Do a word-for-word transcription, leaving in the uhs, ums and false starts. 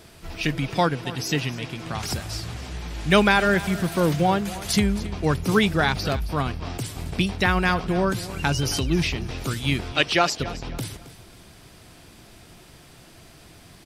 should be part of the decision-making process. No matter if you prefer one, two, or three graphs up front, Beatdown Outdoors has a solution for you. Adjustable.